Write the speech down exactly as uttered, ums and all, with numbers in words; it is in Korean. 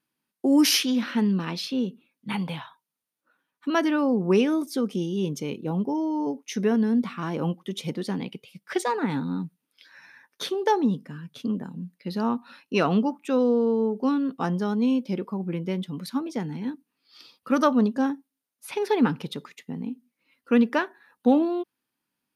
오시한 맛이 난대요. 한마디로 웨일 쪽이 인제 영국 주변은 다 영국도 제도잖아요. 이게 되게 크잖아요. 킹덤이니까 킹덤. 그래서 이 영국 쪽은 완전히 대륙하고 분리된 데는 전부 섬이잖아요. 그러다 보니까 생선이 많겠죠 그 주변에. 그러니까 뭔